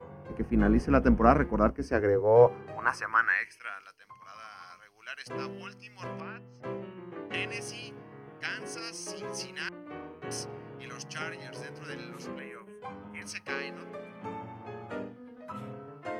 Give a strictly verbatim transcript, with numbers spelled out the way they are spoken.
de que finalice la temporada. Recordar que se agregó una semana extra a la temporada regular. Está Baltimore, Pats, Tennessee, Kansas, Cincinnati y los Chargers dentro de los playoffs. ¿Quién se cae, no?